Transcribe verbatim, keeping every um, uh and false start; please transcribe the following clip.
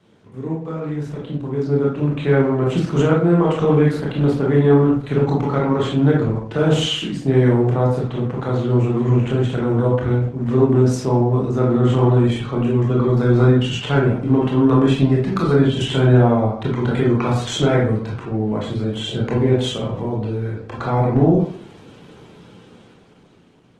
Wróbel jest takim, powiedzmy, gatunkiem wszystkożernym, aczkolwiek z takim nastawieniem w kierunku pokarmu roślinnego. Też istnieją prace, które pokazują, że w różnych częściach Europy wróble są zagrożone, jeśli chodzi o różnego rodzaju zanieczyszczenia. I mam tu na myśli nie tylko zanieczyszczenia typu takiego klasycznego, typu właśnie zanieczyszczenia powietrza, wody, pokarmu,